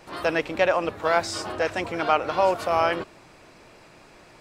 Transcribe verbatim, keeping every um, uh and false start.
then they can get it on the press. They're thinking about it the whole time.